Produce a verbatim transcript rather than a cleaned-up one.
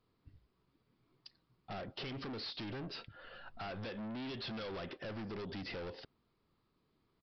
uh, came from a student uh, that needed to know like every little detail of